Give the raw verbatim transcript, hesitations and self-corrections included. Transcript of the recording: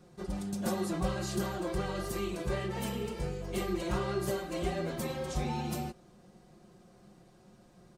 Those are marshmallow worlds being friendly in the arms of the evergreen tree.